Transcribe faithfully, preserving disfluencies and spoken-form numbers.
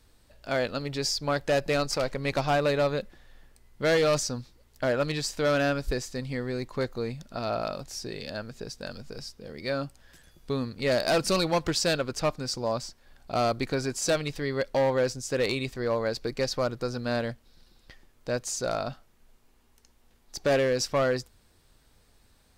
Alright, let me just mark that down so I can make a highlight of it. Very awesome. Alright, let me just throw an amethyst in here really quickly. Uh, let's see, amethyst, amethyst. There we go. Boom. Yeah, it's only one percent of a toughness loss uh, because it's seventy-three re all res instead of eighty-three all res. But guess what? It doesn't matter. That's uh, it's better as far as